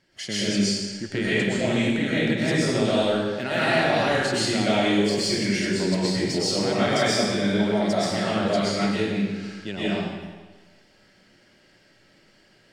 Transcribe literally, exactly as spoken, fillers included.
You're paying twenty, you're paying pennies on the dollar, and I have a higher perceived value of signatures than most people. So if I buy something that only costs me a hundred bucks and I'm getting, you know,